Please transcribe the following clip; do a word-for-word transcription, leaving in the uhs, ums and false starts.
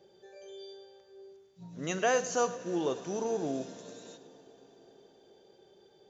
Мне нравится акула туруру.